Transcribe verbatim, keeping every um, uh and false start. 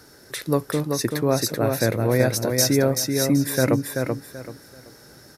Loko situas la fervoja stacio Simferopolo.